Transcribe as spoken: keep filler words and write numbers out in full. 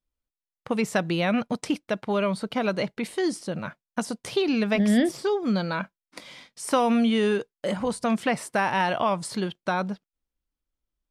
på vissa ben och titta på de så kallade epifyserna. Alltså tillväxtzonerna. Mm. Som ju hos de flesta är avslutad